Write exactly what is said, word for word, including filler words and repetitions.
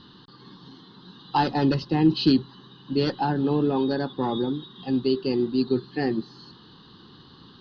I understand sheep. They are no longer a problem, and they can be good friends.